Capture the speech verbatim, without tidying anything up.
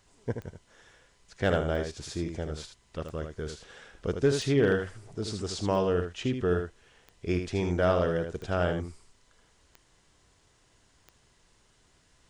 It's kind of nice to see kind of stuff like this. But this here, this is the smaller, cheaper eighteen dollars at the time.